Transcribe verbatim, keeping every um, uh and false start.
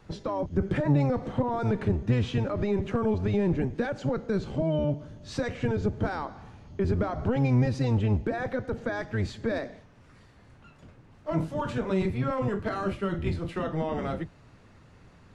Stall depending upon the condition of the internals of the engine. That's what this whole section is about, is about bringing this engine back up to factory spec. Unfortunately, if you own your Power Stroke diesel truck long enough,